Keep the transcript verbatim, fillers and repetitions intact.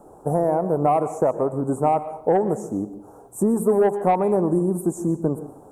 The hand, and not a shepherd, who does not own the sheep, sees the wolf coming and leaves the sheep in